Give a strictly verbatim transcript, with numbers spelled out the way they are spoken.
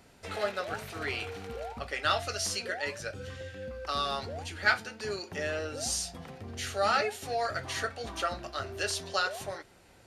Coin number three. Okay, now for the secret exit. Um, what you have to do is try for a triple jump on this platform.